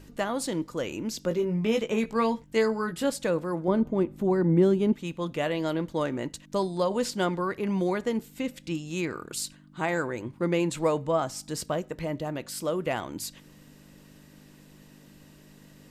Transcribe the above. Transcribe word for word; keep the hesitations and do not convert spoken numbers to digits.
thousand claims, but in mid-April, there were just over one point four million people getting unemployment, the lowest number in more than fifty years. Hiring remains robust despite the pandemic slowdowns.